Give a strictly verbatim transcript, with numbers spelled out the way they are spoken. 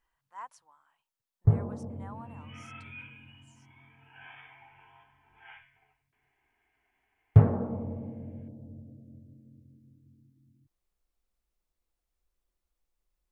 That's why there was no one else to greet us.